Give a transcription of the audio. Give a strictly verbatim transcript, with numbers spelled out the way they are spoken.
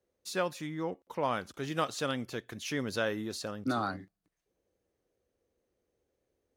sell to your clients? Because you're not selling to consumers, are you? You're selling to... No.